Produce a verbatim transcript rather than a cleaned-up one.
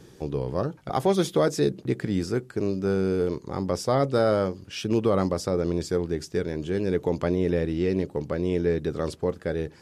Moldova. A fost o situație de criză când ambasada, și nu doar ambasada, Ministerul de Externe în genere, companiile aeriene, companiile de transport care